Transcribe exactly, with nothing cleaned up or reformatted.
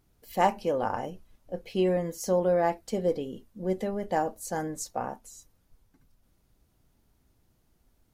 Faculae appear in solar activity with or without sunspots.